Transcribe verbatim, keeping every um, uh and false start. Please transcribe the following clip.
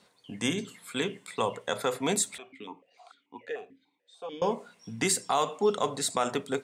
D flip-flop. F F means flip-flop. Okay. So this output of this multiplex